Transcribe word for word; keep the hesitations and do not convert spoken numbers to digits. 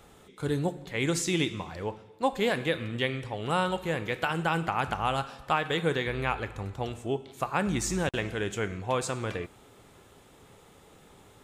佢哋屋企都撕裂埋喎，屋企人嘅唔認同啦，屋企人嘅單單打打啦，帶俾佢哋嘅壓力同痛苦，反而先係令佢哋最唔開心嘅地方。